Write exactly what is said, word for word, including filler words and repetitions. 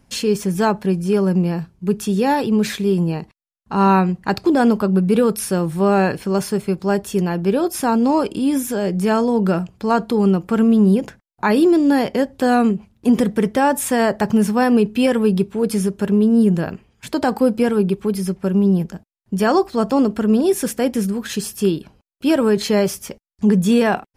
за пределами бытия и мышления. А откуда оно как бы берется в философии Плотина? Берется оно из диалога Платона-Парменид, а именно это интерпретация так называемой первой гипотезы Парменида. Что такое первая гипотеза Парменида? Диалог Платона-Парменид состоит из двух частей. Первая часть, где